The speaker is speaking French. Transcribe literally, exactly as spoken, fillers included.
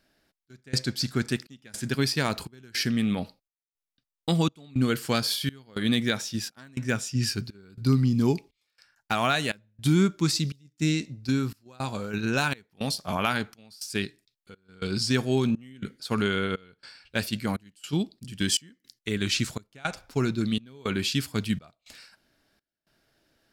de tests psychotechniques, hein, c'est de réussir à trouver le cheminement. On retombe une nouvelle fois sur une exercice, un exercice de domino. Alors là, il y a deux possibilités de voir euh, la réponse. Alors la réponse, c'est euh, zéro, nul sur le, la figure du dessous, du dessus, et le chiffre quatre pour le domino, le chiffre du bas.